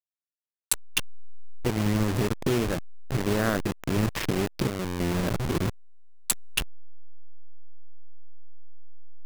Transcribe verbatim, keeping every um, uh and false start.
Ebinyonyi birikwera biri ahagati y'omufuregye omu maizi.